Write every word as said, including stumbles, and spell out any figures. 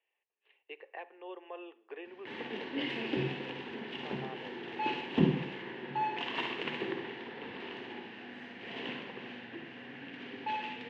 एक abnormal granule